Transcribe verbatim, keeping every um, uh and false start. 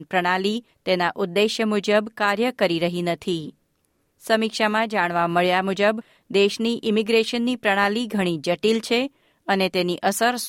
પ્રણાલી તેના ઉદ્દેશ્ય મુજબ કાર્ય કરી રહી નથી. સમીક્ષામાં જાણવા મળ્યા મુજબ દેશની ઇમિગ્રેશનની પ્રણાલી ઘણી જટિલ છે અને તેની અસર